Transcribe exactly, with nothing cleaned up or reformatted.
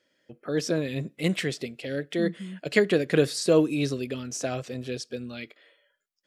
person, an interesting character, mm-hmm. a character that could have so easily gone south and just been like